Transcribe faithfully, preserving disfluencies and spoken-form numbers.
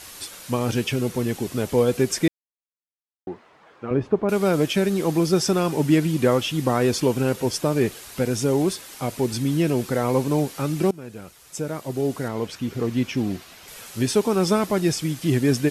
Má řečeno poněkud nepoeticky. Na listopadové večerní obloze se nám objeví další bájeslovné postavy, Perzeus a pod zmíněnou královnou Andromeda, dcera obou královských rodičů. Vysoko na západě svítí hvězdy